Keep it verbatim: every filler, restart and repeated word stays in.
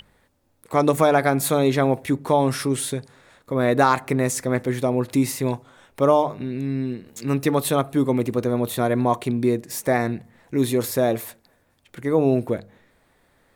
quando fai la canzone diciamo più conscious come Darkness, che a me è piaciuta moltissimo, però mh, non ti emoziona più come ti poteva emozionare Mockingbird, Stan, Lose Yourself, perché comunque